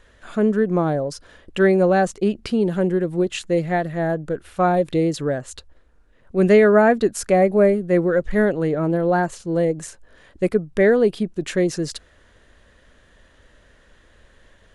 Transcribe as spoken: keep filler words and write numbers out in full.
hundred miles, during the last eighteen hundred of which they had had but five days' rest. When they arrived at Skagway, they were apparently on their last legs. They could barely keep the traces